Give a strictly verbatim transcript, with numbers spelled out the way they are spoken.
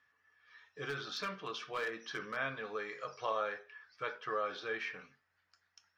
It is the simplest way to manually apply vectorization.